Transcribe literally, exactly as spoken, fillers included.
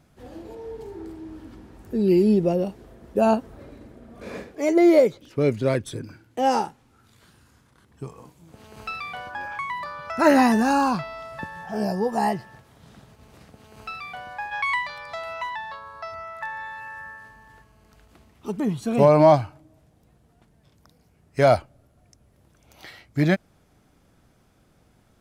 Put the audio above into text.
Lieber, ja. Endlich. zwölf, dreizehn. Ja. So. Ja, da. Ja, wo weit? Was bin ich? Warte mal. Ja. Bitte?